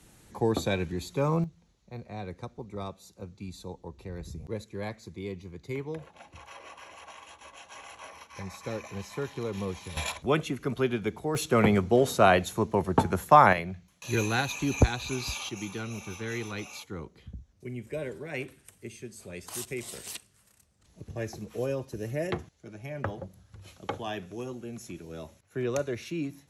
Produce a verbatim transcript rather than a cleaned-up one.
Coarse side of your stone, and add a couple drops of diesel or kerosene. Rest your axe at the edge of a table and start in a circular motion. Once you've completed the coarse stoning of both sides, flip over to the fine. Your last few passes should be done with a very light stroke. When you've got it right, it should slice through paper. Apply some oil to the head. For the handle, apply boiled linseed oil. For your leather sheath,